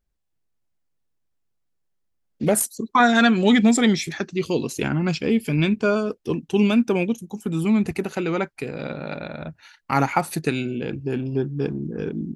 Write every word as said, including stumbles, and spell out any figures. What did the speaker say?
بس بصراحة أنا من وجهة نظري مش في الحتة دي خالص. يعني أنا شايف إن أنت طول طول ما أنت موجود في الكومفورت زون، أنت كده خلي بالك آه، على حافة ال ال ال ال